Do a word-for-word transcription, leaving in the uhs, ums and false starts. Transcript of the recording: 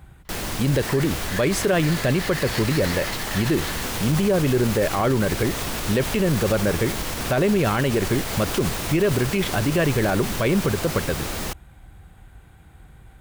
இந்த கொடி வைஸ்ராயின் தனிப்பட்ட கொடி அல்ல, இது இந்தியாவிலிருந்த ஆளுநர்கள், லெப்டினன்ட் கவர்னர்கள், தலைமை ஆணையர்கள் மற்றும் பிற பிரிட்டிஷ் அதிகாரிகளாலும் பயன்படுத்தப்பட்டது.